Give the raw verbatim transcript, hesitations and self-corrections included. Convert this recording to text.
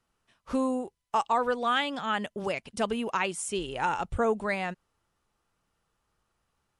who uh, are relying on W I C, W I C, uh, a program